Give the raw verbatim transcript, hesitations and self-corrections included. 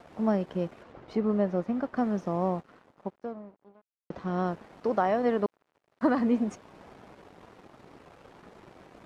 자꾸만 이렇게 곱씹으면서 생각하면서 걱정 다 또 나연이를 놓은 건 아닌지